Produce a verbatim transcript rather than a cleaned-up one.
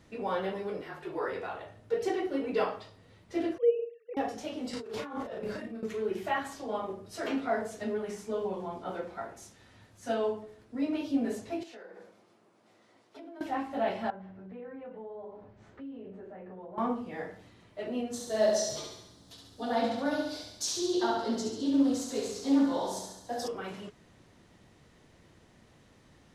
we won and we wouldn't have to worry about it. But typically we don't. Typically we have to take into account that we could move really fast along certain parts and really slow along other parts. So remaking this picture, given the fact that I have variable speeds as I go along here, it means that when I break t up into evenly spaced intervals, that's what my